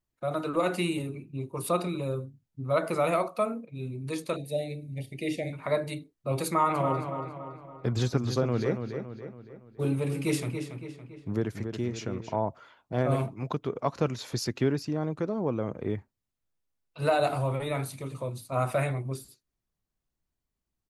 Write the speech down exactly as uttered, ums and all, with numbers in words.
فانا دلوقتي الكورسات اللي بركز عليها اكتر الديجيتال ديزاين فيريفيكيشن الحاجات دي لو تسمع عنها برضه. الديجيتال ديزاين والايه؟ والفيريفيكيشن. فيريفيكيشن، اه يعني اه ممكن ت- اكتر في السكيورتي يعني كده ولا ايه؟ لا لا، هو بعيد عن السكيورتي خالص، هفهمك. بص،